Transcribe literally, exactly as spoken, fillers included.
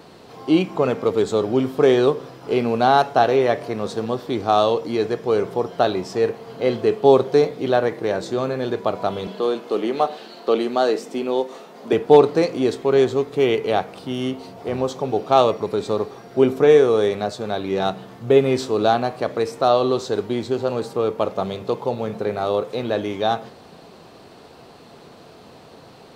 y con el profesor Wilfredo en una tarea que nos hemos fijado y es de poder fortalecer el deporte y la recreación en el departamento del Tolima, Tolima Destino Deporte, y es por eso que aquí hemos convocado al profesor Wilfredo, de nacionalidad venezolana, que ha prestado los servicios a nuestro departamento como entrenador en la Liga